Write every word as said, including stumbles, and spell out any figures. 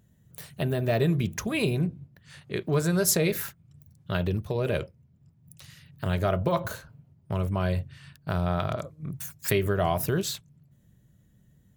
And then that in between, it was in the safe, and I didn't pull it out. And I got a book, one of my uh, favorite authors,